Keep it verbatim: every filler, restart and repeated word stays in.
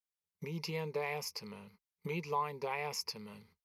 median diastema, midline diastema,